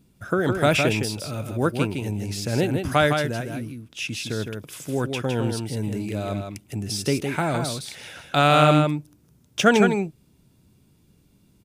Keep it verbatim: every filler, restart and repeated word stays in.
her impressions of working in the Senate, and prior to that, you, she served four terms in the um, in the State House. Um, turning